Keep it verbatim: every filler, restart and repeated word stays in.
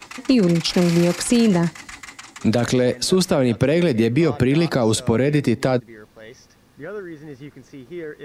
i ugljičnog dioksida. Dakle, sustavni pregled je bio prilika usporediti ta